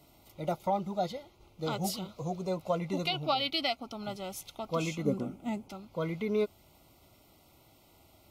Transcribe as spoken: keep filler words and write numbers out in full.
এটা front hook আছে hook hook দেখো কোয়ালিটি দেখো কোয়ালিটি দেখো তোমরা জাস্ট কত কোয়ালিটি দেখো একদম কোয়ালিটি নিয়ে